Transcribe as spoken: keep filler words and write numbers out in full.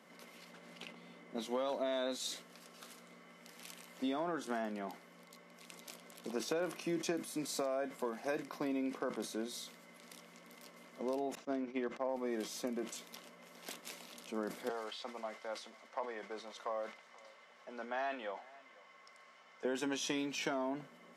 as well as the owner's manual with a set of Q-tips inside for head cleaning purposes. A little thing here, probably to send it to repair or something like that, so probably a business card. And the manual. There's a machine shown.